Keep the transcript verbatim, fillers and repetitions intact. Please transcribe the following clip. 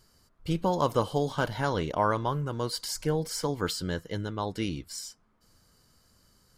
People of the Hulhud Heli are among the most skilled silversmith in the Maldives.